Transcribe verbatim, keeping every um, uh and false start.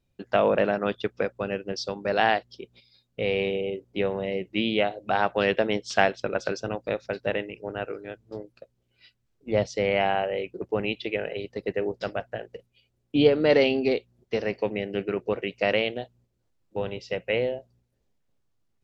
alta hora de la noche puedes poner Nelson Velázquez, eh, Diomedes Díaz, vas a poner también salsa, la salsa no puede faltar en ninguna reunión nunca, ya sea del grupo Nietzsche, que me dijiste que te gustan bastante. Y en merengue te recomiendo el grupo Rica Arena, Bonnie Cepeda,